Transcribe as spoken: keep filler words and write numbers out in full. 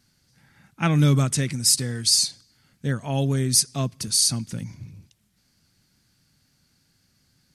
I don't know about taking the stairs. They're always up to something.